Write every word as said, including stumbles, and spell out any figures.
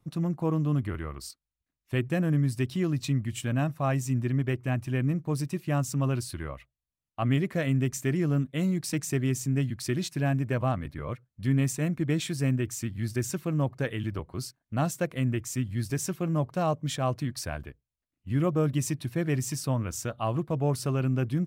momentumun korunduğunu görüyoruz. Fed'den önümüzdeki yıl için güçlenen faiz indirimi beklentilerinin pozitif yansımaları sürüyor. Amerika endeksleri yılın en yüksek seviyesinde yükseliş trendi devam ediyor. Dün S and P beş yüz endeksi yüzde sıfır virgül elli dokuz, Nasdaq endeksi yüzde sıfır virgül altmış altı yükseldi. Euro bölgesi tüfe verisi sonrası Avrupa borsalarında dün